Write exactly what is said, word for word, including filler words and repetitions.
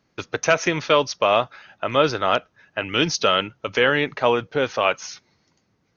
of potassium feldspar, amazonite, and moonstone are variant-colored perthites.